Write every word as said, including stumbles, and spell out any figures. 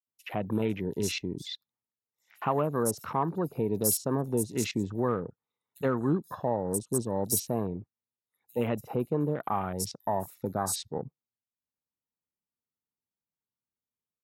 had major issues. However, as complicated as some of those issues were, their root cause was all the same. They had taken their eyes off the gospel.